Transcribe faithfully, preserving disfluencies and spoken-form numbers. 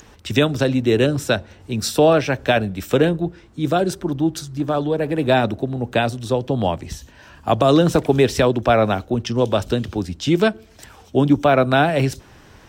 Tivemos a liderança em soja, carne de frango e vários produtos de valor agregado, como no caso dos automóveis. A balança comercial do Paraná continua bastante positiva, onde o Paraná é responsável